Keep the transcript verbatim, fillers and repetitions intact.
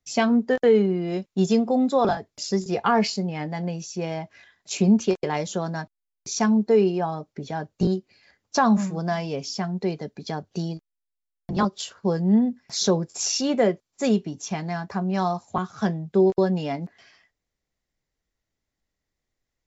相对于已经工作了十几二十年的那些群体来说呢，相对要比较低，涨幅呢、嗯、也相对的比较低。你要存首期的这一笔钱呢，他们要花很多年。